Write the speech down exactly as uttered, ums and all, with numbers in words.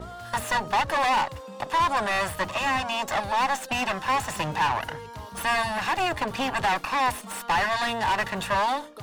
So buckle up. The problem is that A I needs a lot of speed and processing power. So how do you compete without costs spiraling out of control?